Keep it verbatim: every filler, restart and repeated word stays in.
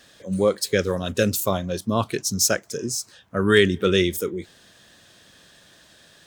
and work together on identifying those markets and sectors, I really believe that we